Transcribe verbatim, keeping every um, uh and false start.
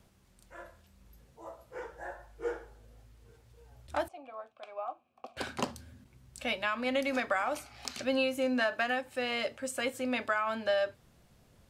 That seemed to work pretty well. Okay, now I'm going to do my brows. I've been using the Benefit Precisely My Brow in the